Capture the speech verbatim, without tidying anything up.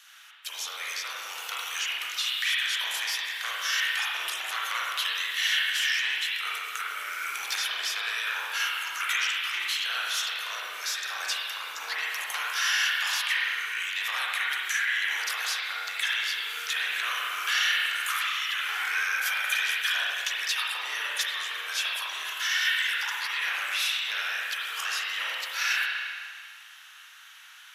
Dans un magasin, on a des gens multiples, parce qu'en fait, c'est pas. Par contre, on voit quand même qu'il y a des, des sujets qui peuvent, comme l'augmentation des salaires ou le blocage des prix, qui là serait quand même assez dramatique pour le plongée. Pourquoi ? Parce qu'il est vrai que depuis, on a traversé quand même des crises terribles, hein, le Covid, la, enfin, la crise d'Ukraine avec les matières premières, l'explosion des matières premières, et la plongée a réussi à être résiliente.